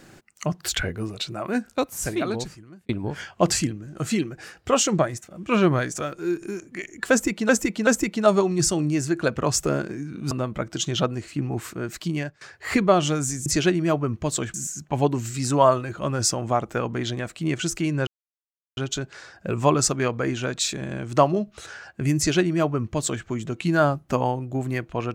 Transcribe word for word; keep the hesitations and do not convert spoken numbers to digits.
Od czego zaczynamy? Od seriale filmów. czy filmy? Filmów. Od filmy. O filmy. Proszę Państwa, proszę Państwa, kwestie, kino, kwestie, kwestie kinowe u mnie są niezwykle proste. Nie oglądam praktycznie żadnych filmów w kinie, chyba że z, jeżeli miałbym po coś z powodów wizualnych, one są warte obejrzenia w kinie. Wszystkie inne rzeczy wolę sobie obejrzeć w domu, więc jeżeli miałbym po coś pójść do kina, to głównie po rzeczy